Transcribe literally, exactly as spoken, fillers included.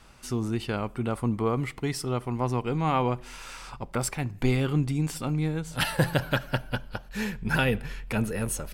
so sicher, ob du da von Bourbon sprichst oder von was auch immer, aber ob das kein Bärendienst an mir ist? Nein, ganz ernsthaft.